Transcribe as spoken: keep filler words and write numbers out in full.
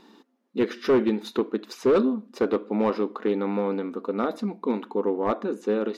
Якщо він вступить в силу, це допоможе україномовним виконавцям конкурувати з російськомовними.